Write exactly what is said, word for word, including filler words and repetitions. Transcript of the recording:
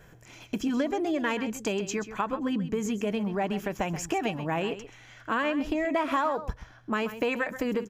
If you live in the United States, you're probably busy getting ready for Thanksgiving, right? I'm here to help. My favorite food of